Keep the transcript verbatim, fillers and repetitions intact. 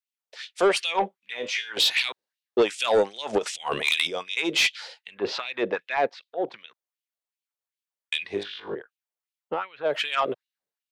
First, though, Dan shares how he really fell in love with farming at a young age and decided that that's ultimately his career. I was actually out in